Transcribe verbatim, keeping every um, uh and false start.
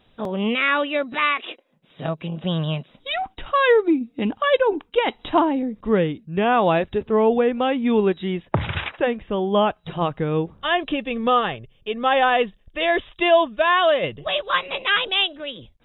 Oh, now you're back. So convenient. You tire me, and I don't get tired. Great. Now I have to throw away my eulogies. Thanks a lot, Taco. I'm keeping mine. In my eyes, they're still valid. We won and I'm angry.